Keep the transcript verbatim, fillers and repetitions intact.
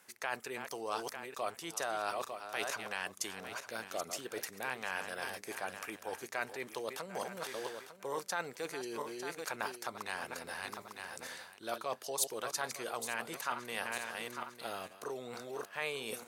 การเตรียมตัวก่อนที่จะไปทำงานจริงก่อนที่จะไปถึงหน้างานนะคือการพรีโพคือการเตรียมตัวทั้งหมดโปรดักชันก็คือขณะทำงานนะทำงานแล้วก็โพสต์โปรดักชันคือเอางานที่ทำเนี่ยปรุงให้